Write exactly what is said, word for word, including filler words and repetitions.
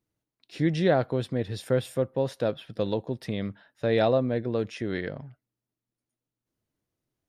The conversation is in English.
Kyrgiakos made his first football steps with the local team Thyella Megalochoriou.